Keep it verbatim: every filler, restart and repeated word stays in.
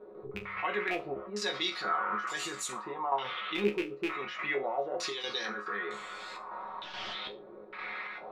Heute bin ich mit Isa Bika und spreche zum Thema Innenpolitik und Spionage-Affäre der N S A.